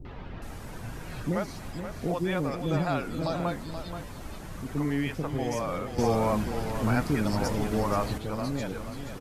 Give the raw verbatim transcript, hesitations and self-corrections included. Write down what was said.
Men, och det, det här, man, man, man kommer ju visa på, på, på de här hemsidorna och våra sociala medier.